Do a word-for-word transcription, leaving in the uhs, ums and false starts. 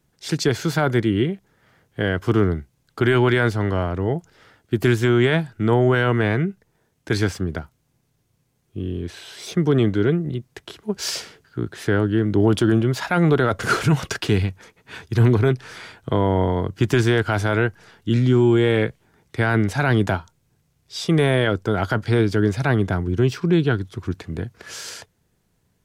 실제 수사들이 예, 부르는 그레고리안 성가로 비틀즈의 Nowhere Man 들으셨습니다. 이 신부님들은 이 특히 뭐 그 글쎄요, 여기 노골적인 좀 사랑 노래 같은 거는 어떻게 해? 이런 거는 어 비틀즈의 가사를 인류에 대한 사랑이다, 신의 어떤 아카페적인 사랑이다, 뭐 이런 식으로 얘기하기도 좀 그럴 텐데